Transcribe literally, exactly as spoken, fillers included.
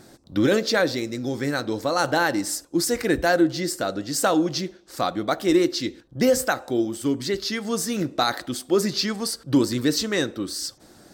Durante a agenda em Governador Valadares, o secretário de Estado de Saúde, Fábio Baccherete, destacou os objetivos e impactos positivos dos investimentos.